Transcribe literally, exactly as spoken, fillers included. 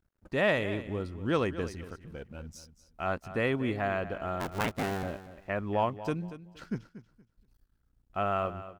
Today was really busy for commitments. Uh, today we had uh, Michael Hanlongton. um,